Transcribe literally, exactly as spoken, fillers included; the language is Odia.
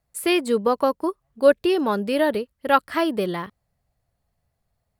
ସେ ଯୁବକକୁ ଗୋଟିଏ ମନ୍ଦିରରେ ରଖାଇଦେଲା ।